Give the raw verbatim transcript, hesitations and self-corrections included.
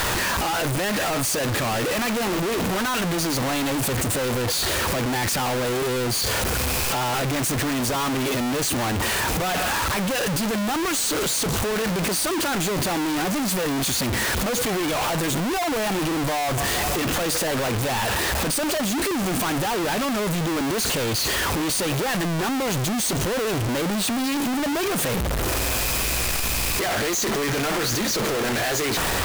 uh, event of said card. And again, we, we're not in the business of laying eight fifty favorites like Max Holloway is uh, against the Korean Zombie in this one. But I get, do the numbers support it? Because sometimes you'll tell me, I think it's very interesting, most people go, oh, there's no way I'm going to get involved in a price tag like that. But sometimes you can even find value. I don't know if you do in this case, where you say, yeah, the numbers do support it. Maybe you should be even a bigger favorite. Yeah, basically the numbers do support him as a